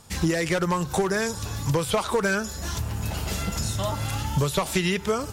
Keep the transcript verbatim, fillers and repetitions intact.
Il y a également Colin. Bonsoir Colin. Bonsoir. Bonsoir Philippe.